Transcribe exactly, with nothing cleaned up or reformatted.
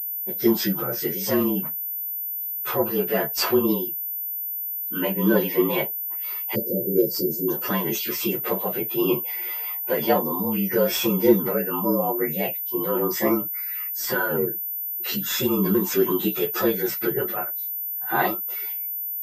infant growth. It is only probably about twenty, maybe not even that, hectares in the planet you'll see it pop up at the end. But yo, the more you guys send in, bro, the more I'll react, you know what I'm saying? So keep sending them in so we can get that playlist bigger, bro. Alright?